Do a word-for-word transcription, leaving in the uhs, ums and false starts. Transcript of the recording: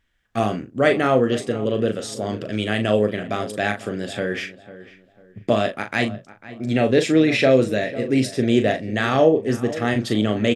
Um, right now we're just in a little bit of a slump. I mean, I know we're going to bounce back from this, Hirsch, but I, I, you know, this really shows that, at least to me, that now is the time to, you know, make